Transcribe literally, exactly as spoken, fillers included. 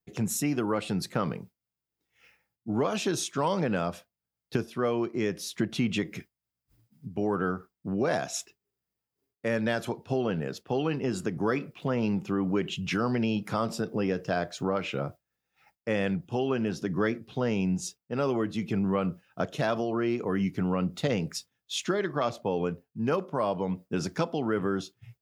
can see the Russians coming. Russia's strong enough to throw its strategic border west. And that's what Poland is. Poland is the Great Plain through which Germany constantly attacks Russia. And Poland is the Great Plains. In other words, you can run a cavalry or you can run tanks straight across Poland. No problem. There's a couple rivers.